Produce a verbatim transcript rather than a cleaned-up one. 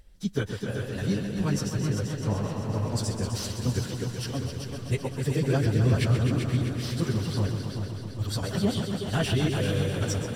quitte euh, la ville pour aller s'installer dans, dans, dans ce secteur. Donc, je mais bon, le fait est que là, je déménage, je puis, sauf que je me retrouve sans rien. Je me retrouve sans rien. Là, j'ai vingt-cinq ans.